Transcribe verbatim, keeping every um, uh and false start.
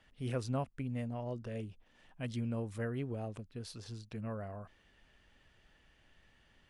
He has not been in all day, and you know very well that this is his dinner hour.